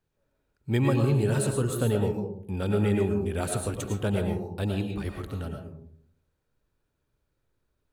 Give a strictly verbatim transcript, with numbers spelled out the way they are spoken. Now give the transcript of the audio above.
మిమ్మల్ని నిరాశపరుస్తానేమో, నన్ను నేను నిరాశపరుచుకుంటానేమో అని భయపడుతున్నాను.